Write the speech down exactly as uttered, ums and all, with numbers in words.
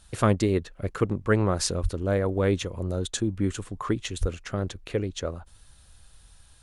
If I did, I couldn't bring myself to lay a wager on those two beautiful creatures that are trying to kill each other.